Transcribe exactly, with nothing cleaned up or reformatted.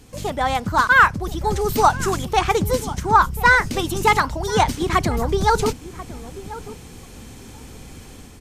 天表演课。二、不提供住宿，助理费还得自己出。三、未经家长同意，逼他整容并要求。